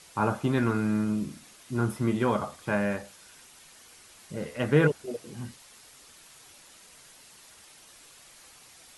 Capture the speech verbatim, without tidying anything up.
alla fine non, non si migliora. Cioè, è, è vero che